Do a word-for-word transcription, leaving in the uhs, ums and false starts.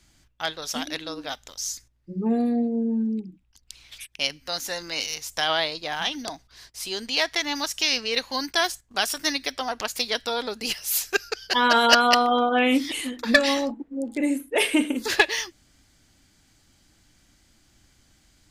a los, a los gatos. No. Entonces me estaba ella, ay no, si un día tenemos que vivir juntas, vas a tener que tomar pastilla todos los días. Ay, no, ¿cómo crees?